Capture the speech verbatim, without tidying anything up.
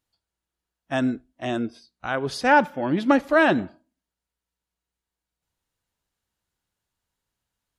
And, and I was sad for him. He's my friend.